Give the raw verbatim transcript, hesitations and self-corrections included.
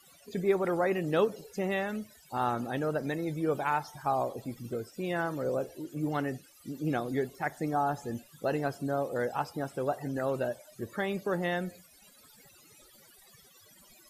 to be able to write a note to him. Um, I know that many of you have asked how if you could go see him, or let, you wanted, you know, you're texting us and letting us know, or asking us to let him know that you're praying for him.